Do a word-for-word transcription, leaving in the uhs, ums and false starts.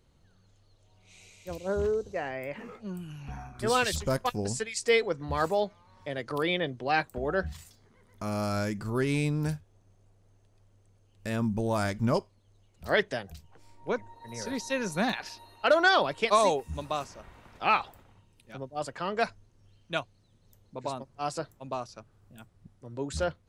The road guy. Dylan, is the city state with marble and a green and black border? Uh, green and black. Nope. All right then. What city state is that? I don't know. I can't oh, see. Oh, Mombasa. Ah. Yeah. Mombasa, Conga? No. Mombasa. Mombasa. Mombasa. Yeah. Mombasa.